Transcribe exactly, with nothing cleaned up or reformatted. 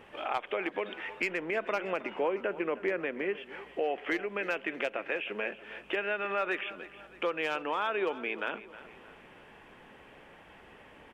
Αυτό λοιπόν είναι μια πραγματικότητα την οποία εμείς οφείλουμε να την καταθέσουμε και να την αναδείξουμε. Τον Ιανουάριο μήνα